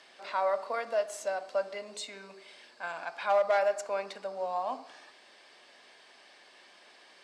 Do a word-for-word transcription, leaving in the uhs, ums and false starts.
Power cord that's uh, plugged into uh, a power bar that's going to the wall.